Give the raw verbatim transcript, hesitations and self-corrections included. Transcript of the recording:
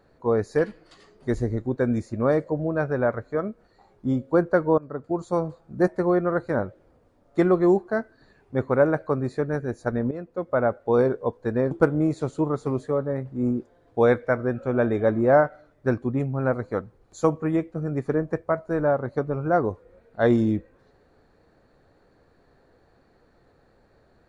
COESER, que se ejecuta en diecinueve comunas de la región y cuenta con recursos de este gobierno regional. ¿Qué es lo que busca? Mejorar las condiciones de saneamiento para poder obtener permisos, sus resoluciones y poder estar dentro de la legalidad del turismo en la región. Son proyectos en diferentes partes de la región de los lagos. Hay